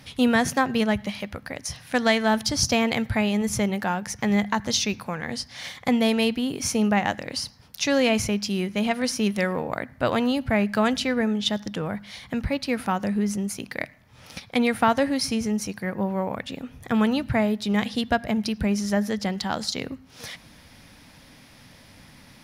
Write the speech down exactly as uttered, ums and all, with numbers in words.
You must not be like the hypocrites, for they love to stand and pray in the synagogues and at the street corners, and they may be seen by others. Truly I say to you, they have received their reward. But when you pray, go into your room and shut the door, and pray to your Father who is in secret. And your Father who sees in secret will reward you. And when you pray, do not heap up empty praises as the Gentiles do,